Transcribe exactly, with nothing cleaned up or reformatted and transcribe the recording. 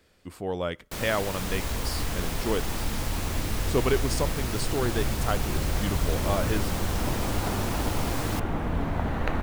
for like, hey, I want to make this and enjoy this. So, but it was something, the story that he tied to it was beautiful. Uh, his